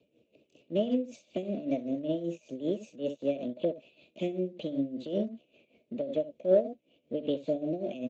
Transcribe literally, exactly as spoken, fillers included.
Names found in the nominees list this year include Thang Ping Jin, The Joker, Whoopi Goldberg, and